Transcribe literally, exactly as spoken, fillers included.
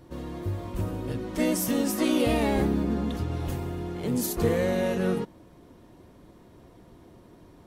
that this is the end instead of